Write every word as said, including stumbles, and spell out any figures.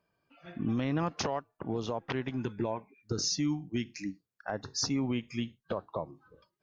Mena Trott was operating the blog "The Sioux Weekly" at sioux weekly dot com.